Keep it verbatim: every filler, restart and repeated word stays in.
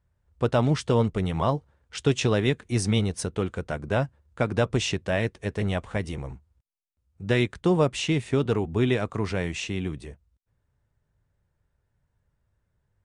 Потому что он понимал, что человек изменится только тогда, когда посчитает это необходимым. Да и кто вообще Федору были окружающие люди?